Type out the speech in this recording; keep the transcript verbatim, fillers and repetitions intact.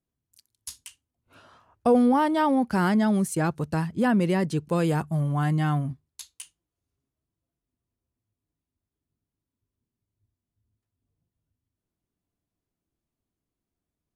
Ọwụwa anyanwụ ka anyanwụ si apụta, ya mere a ji kpọọ ya ọwụwa anyanwụ.